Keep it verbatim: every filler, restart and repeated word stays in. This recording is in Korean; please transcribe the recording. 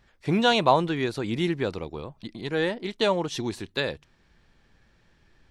굉장히 마운드 위에서 일희일비하더라고요. 일 회에 일 대 영으로 지고 있을 때